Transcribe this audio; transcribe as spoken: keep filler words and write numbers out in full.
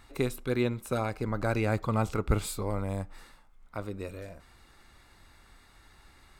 Che esperienza che magari hai con altre persone a vedere